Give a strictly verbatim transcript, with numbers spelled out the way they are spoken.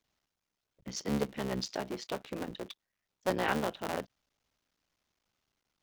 As independent studies documented, the Neanderthals